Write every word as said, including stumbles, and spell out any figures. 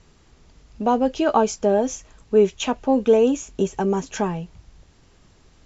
Barbecued Oysters with Chipotle Glaze IS A must Try